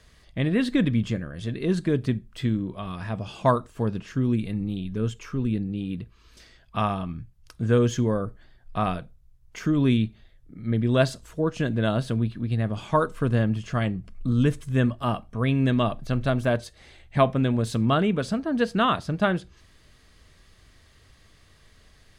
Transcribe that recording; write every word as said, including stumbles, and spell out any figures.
And it is good to be generous. It is good to to uh, have a heart for the truly in need, those truly in need, um, those who are uh, truly maybe less fortunate than us, and we we can have a heart for them to try and lift them up, bring them up. Sometimes that's helping them with some money, but sometimes it's not. Sometimes